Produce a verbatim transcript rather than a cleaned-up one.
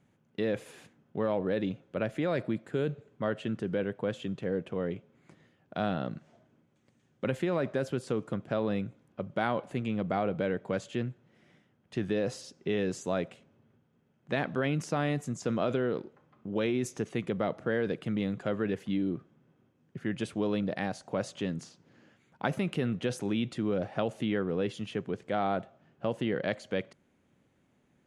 if we're all ready. But I feel like we could march into better question territory. Um, but I feel like that's what's so compelling about thinking about a better question to this is like that brain science and some other ways to think about prayer that can be uncovered if you if you're just willing to ask questions, I think can just lead to a healthier relationship with God, healthier expect.